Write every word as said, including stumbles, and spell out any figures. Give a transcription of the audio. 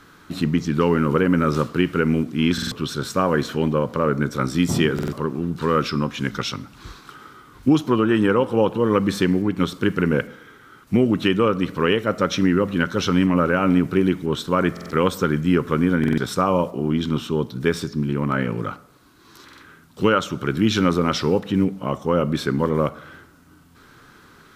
će biti dovoljno vremena za pripremu i isplatu sredstava iz Fonda pravedne tranzicije u proračun općine Kršan. Uz produljenje rokova otvorila bi se i mogućnost pripreme moguće i dodatnih projekata, čime bi općina Kršan imala realniju priliku ostvariti preostali dio planiranih sredstava u iznosu od deset milijuna eura, koja su predviđena za našu općinu, a koja bi se morala